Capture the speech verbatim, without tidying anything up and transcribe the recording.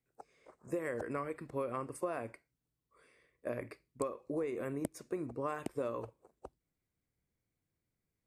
There, now I can put it on the flag. Egg. But wait, I need something black though.